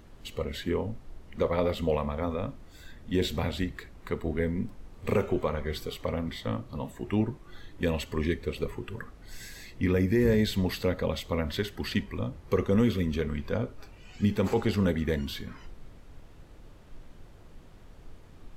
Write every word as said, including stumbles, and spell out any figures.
expressió, de vegades molt amagada, i és bàsic que puguem recuperar aquesta esperança en el futur i en els projectes de futur. I la idea és mostrar que l'esperança és possible, però que no és la ingenuïtat, ni tampoc és una evidència.